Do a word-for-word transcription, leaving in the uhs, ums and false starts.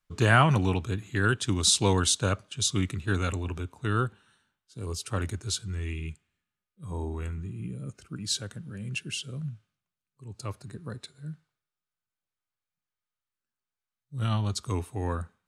down a little bit here to a slower step, just so you can hear that a little bit clearer. So let's try to get this in the, oh, in the uh, three second range or so. A little tough to get right to there. Well, let's go for